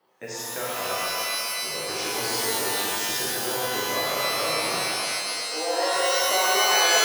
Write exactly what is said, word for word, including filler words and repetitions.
S K A. Je sais pas si c'est si c'est très bien.